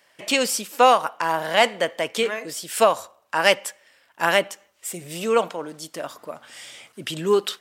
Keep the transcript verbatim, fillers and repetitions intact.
Attaquer aussi fort, arrête d'attaquer ouais. aussi fort. Arrête, arrête. C'est violent pour l'auditeur, quoi. Et puis l'autre,